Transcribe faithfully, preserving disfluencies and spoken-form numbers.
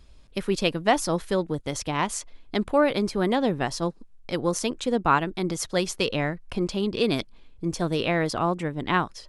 If we take a vessel filled with this gas and pour it into another vessel, it will sink to the bottom and displace the air contained in it until the air is all driven out.